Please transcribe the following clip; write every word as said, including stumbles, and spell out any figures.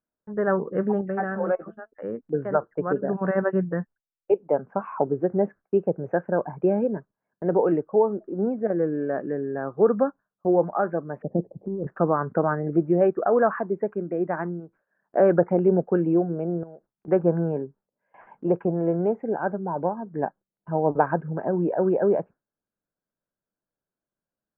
حد لو ابنك بعيد حد عنك قريب. او مش عارفه ايه، كانت بالظبط برضه كده. مرعبه جدا. جدا صح، وبالذات ناس كتير كانت مسافره واهليها هنا. انا بقول لك هو ميزه لل... للغربه، هو مقرب مسافات كتير. طبعا طبعا الفيديوهات، او لو حد ساكن بعيد عني آه بكلمه كل يوم منه، ده جميل. لكن للناس اللي قاعده مع بعض لا، هو بعدهم قوي قوي قوي.